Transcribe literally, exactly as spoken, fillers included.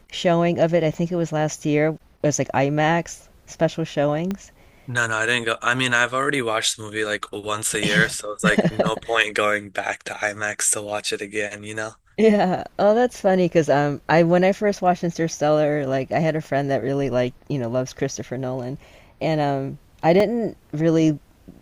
showing of it. I think it was last year. It was like IMAX special showings. No, no, I didn't go. I mean, I've already watched the movie like once a year, so it's like no point going back to IMAX to watch it again, you know? Yeah. Oh, that's funny because um I when I first watched Interstellar, like I had a friend that really like, you know, loves Christopher Nolan. And um I didn't really